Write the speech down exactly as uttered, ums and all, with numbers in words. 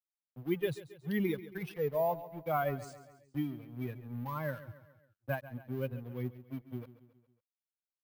We just really appreciate all that you guys do, and we admire that you do it in the way that you do it.